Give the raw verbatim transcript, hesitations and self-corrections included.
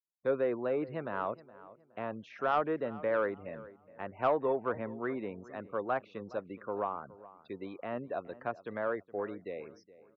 So they laid him out, and shrouded and buried him, and held over him readings and perlections of the Quran, to the end of the customary forty days.